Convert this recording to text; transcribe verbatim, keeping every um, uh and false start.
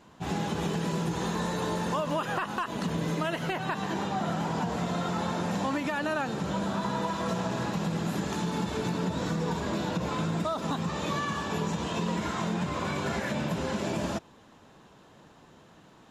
Oh, mali. Pumiga na lang. Oh.